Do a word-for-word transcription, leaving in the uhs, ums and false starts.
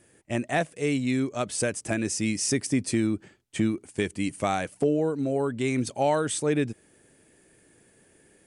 And F A U upsets Tennessee sixty-two to fifty-five. Four more games are slated.